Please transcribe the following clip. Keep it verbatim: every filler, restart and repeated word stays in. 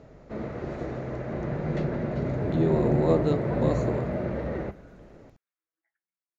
дело влада бахова.